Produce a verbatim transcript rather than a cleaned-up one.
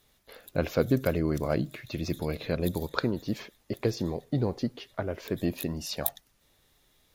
L'alphabet paléo-hébraïque utilisé pour écrire l'hébreu primitif est quasiment identique à l'alphabet phénicien.